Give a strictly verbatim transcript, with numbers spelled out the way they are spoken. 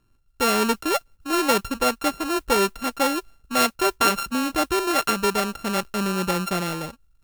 তেওঁলোকে মোৰ নথি-পত্ৰসমূহ পৰীক্ষা কৰি মাত্ৰ পাঁচ মিনিটতে মোৰ আৱেদনখনত অনুমোদন জনালে।